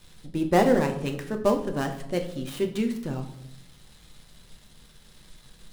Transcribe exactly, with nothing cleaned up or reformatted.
It'd be better, I think, for both of us that he should do so.